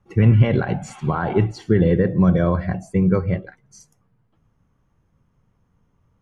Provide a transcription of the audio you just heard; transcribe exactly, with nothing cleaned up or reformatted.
twin headlights, while its related model had single headlights.